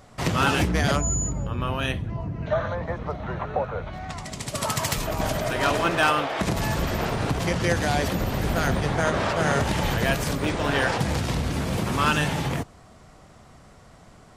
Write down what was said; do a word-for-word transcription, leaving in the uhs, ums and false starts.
Mine down. On my way. Enemy infantry spotted. I got one down. Get there, guys. Disarm, disarm, disarm. I got some people here. I'm on it.